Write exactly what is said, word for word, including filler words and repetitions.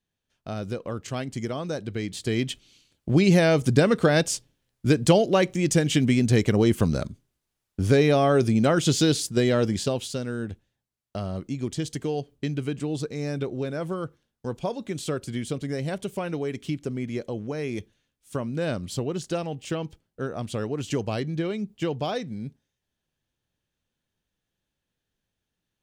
uh, that are trying to get on that debate stage. We have the Democrats that don't like the attention being taken away from them. They are the narcissists. They are the self-centered, uh, egotistical individuals. And whenever Republicans start to do something, they have to find a way to keep the media away from them. So what is Donald Trump, or I'm sorry, what is Joe Biden doing? Joe Biden